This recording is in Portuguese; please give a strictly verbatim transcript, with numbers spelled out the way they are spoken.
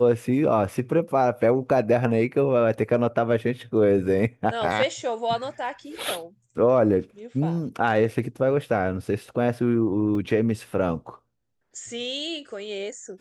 Pô, assim, ó, se prepara, pega um caderno aí que eu vou ter que anotar bastante coisa, hein? Não, fechou. Vou anotar aqui então. Olha, Me fala. hum, ah, esse aqui tu vai gostar. Não sei se tu conhece o, o James Franco. Sim, conheço.